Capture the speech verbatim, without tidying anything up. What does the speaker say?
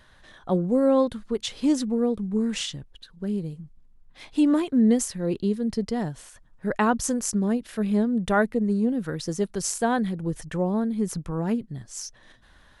a world which his world worshipped, waiting. He might miss her even to death. Her absence might, for him, darken the universe as if the sun had withdrawn his brightness.